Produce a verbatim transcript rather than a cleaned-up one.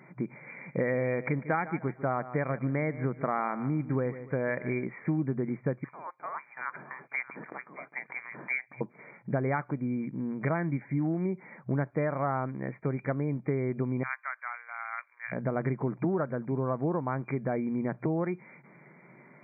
Eh, Kentucky, questa terra di mezzo tra Midwest e Sud degli Stati Uniti, dalle acque di mh, grandi fiumi, una terra mh, storicamente dominata dalla, dall'agricoltura, dal duro lavoro, ma anche dai minatori.